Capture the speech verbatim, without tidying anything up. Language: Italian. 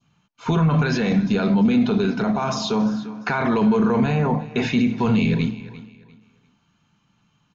Furono presenti al momento del trapasso Carlo Borromeo e Filippo Neri.